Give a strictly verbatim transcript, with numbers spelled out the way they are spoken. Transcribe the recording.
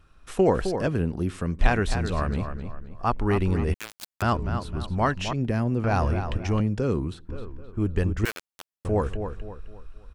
Force, evidently from Patterson's army, operating in the mountains, was marching down the valley to join those who had been driven to the fort.